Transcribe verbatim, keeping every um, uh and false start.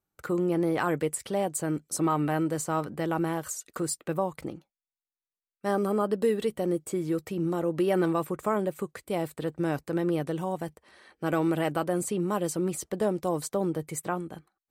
kungen i arbetsklädseln som användes av de la Mers kustbevakning. Men han hade burit den i tio timmar och benen var fortfarande fuktiga efter ett möte med Medelhavet när de räddade en simmare som missbedömt avståndet till stranden.